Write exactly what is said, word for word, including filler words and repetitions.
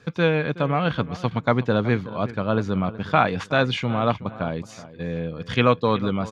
את, אה, את המערכת. בסוף מכבי תל אביב, אוהד קרא לזה מהפכה, היא עשתה איזשהו מהלך בקיץ, אה, התחילה אותו עוד למעשה